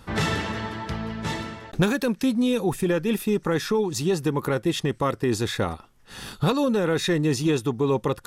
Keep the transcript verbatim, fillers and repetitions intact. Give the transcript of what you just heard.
На гэтым тыдні ў Філадэльфіі прайшоў з'езд дэмакратычнай партыі ЗША. Галоўнае рашэнне з'езду было прадказаць